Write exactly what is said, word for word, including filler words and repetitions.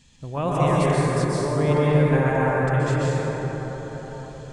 The wealthiest greedy of adaptation.